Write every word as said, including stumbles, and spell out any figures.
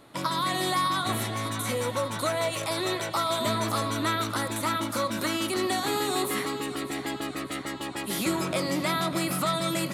Our love till we're gray and old. No amount of time could be enough. You and I, we've only